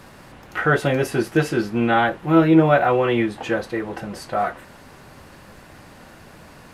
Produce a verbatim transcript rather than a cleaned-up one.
Personally, this is this is not, well, you know what, I want to use just Ableton stock.